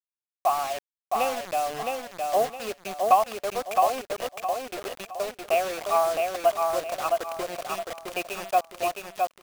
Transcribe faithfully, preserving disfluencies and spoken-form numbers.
five, five, no, no, no, only if you thought you ever told you ever told you it would be so very hard, but with an opportunity, taking up, taking up.